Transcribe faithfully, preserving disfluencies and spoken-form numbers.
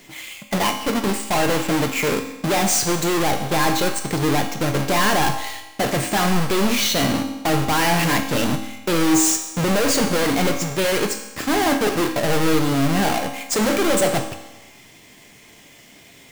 And that couldn't be farther from the truth. Yes, we do like gadgets because we like to gather data, but the foundation of biohacking is the most important, and it's very, it's kind of like what we already know. So look at it as like a